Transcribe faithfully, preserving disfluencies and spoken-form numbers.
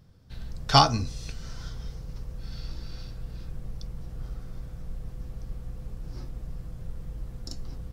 Cotton.